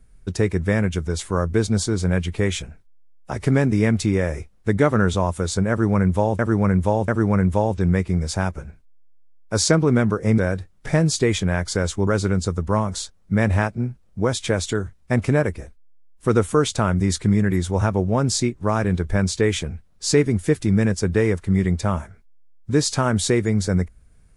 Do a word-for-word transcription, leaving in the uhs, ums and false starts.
to take advantage of this for our businesses and education. I commend the M T A, the Governor's Office and everyone involved, everyone involved, everyone involved in making this happen. Assemblymember Amy said, Penn Station access will residents of the Bronx, Manhattan, Westchester, and Connecticut. For the first time these communities will have a one-seat ride into Penn Station, saving fifty minutes a day of commuting time. This time savings and the